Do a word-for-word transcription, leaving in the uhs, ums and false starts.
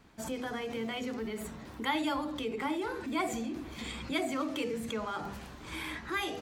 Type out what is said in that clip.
していただいて大丈夫です。外野 OK で、外野ヤジヤジ OK です今日は。はい、